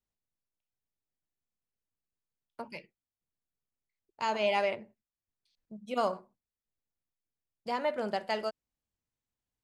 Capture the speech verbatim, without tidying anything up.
Ok, a ver, a ver. Yo, déjame preguntarte algo.